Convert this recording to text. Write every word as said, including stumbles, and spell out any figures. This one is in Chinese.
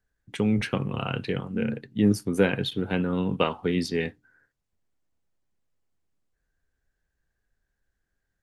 忠诚啊这样的因素在，是不是还能挽回一些？